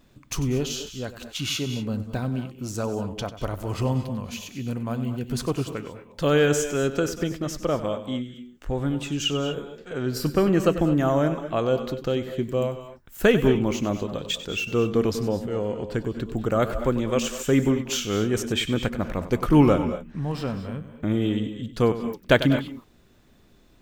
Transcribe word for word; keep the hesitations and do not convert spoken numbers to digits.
czujesz, jak ci się momentami załącza praworządność i normalnie nie wyskoczysz tego. To jest, to jest piękna sprawa i powiem ci, że zupełnie zapomniałem, ale tutaj chyba Fable można dodać też do, do rozmowy o, o tego typu grach, ponieważ w Fable trzy jesteśmy tak naprawdę królem. Możemy. I, i to takim